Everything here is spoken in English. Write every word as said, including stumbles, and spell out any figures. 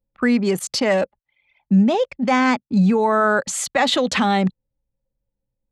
previous tip, make that your special time.